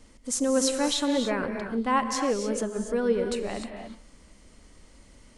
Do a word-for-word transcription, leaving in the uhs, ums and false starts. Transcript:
The snow was fresh on the ground, and that too was of a brilliant red.